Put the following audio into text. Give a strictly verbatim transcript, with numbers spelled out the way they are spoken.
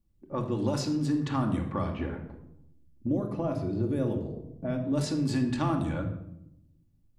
of the Lessons in Tanya project. More classes available at lessons in tanya